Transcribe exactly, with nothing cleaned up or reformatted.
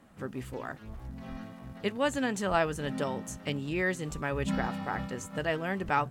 for before. It wasn't until I was an adult and years into my witchcraft practice that I learned about